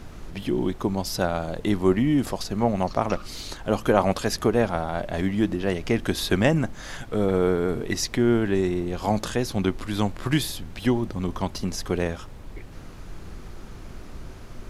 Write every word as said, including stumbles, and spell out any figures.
bio et comment ça évolue, forcément on en parle alors que la rentrée scolaire a, a eu lieu déjà il y a quelques semaines. Euh, est-ce que les rentrées sont de plus en plus bio dans nos cantines scolaires ?